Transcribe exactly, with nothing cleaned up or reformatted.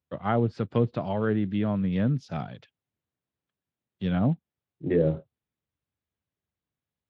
I was supposed to already be on the inside. You know? Yeah.